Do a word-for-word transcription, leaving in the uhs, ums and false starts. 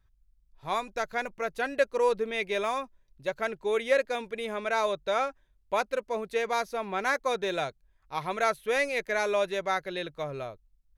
हम तखन प्रचण्ड क्रोधमे गेलहुँ जखन कोरियर कम्पनी हमरा ओतऽ पत्र पहुँचयबासँ मना कऽ देलक आ हमरा स्वयं एकरा लऽ जयबाक लेल कहलक।